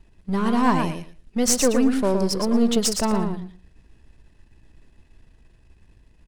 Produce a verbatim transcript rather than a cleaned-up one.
Not I. Mister Wingfold is only just gone.